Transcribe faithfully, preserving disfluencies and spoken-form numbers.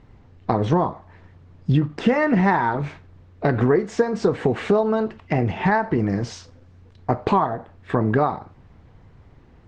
I was wrong. You can have a great sense of fulfillment and happiness apart from God.